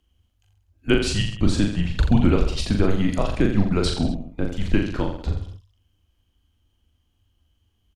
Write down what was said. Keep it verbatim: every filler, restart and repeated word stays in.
L'abside possède des vitraux de l'artiste verrier Arcadio Blasco, natif d'Alicante.